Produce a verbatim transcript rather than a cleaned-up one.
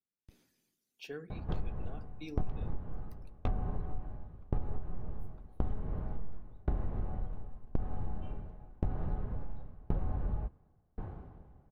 Jerry could not believe it.